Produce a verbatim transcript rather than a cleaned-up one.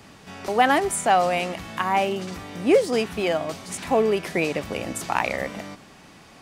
When I'm sewing, I usually feel just totally creatively inspired.